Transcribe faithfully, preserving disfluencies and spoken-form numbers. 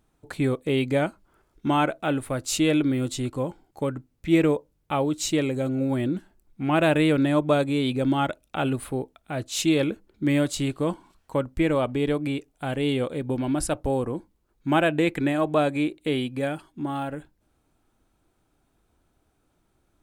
Tokyo e higa mar aluf achiel mia ochiko kod piero auchiel gang'wen, mar ariyo ne obagi e higa mar aluf achiel mia ochiko kod piero abiriyo gi ariyo e boma ma Sapporo, mar adek ne obagi e higa mar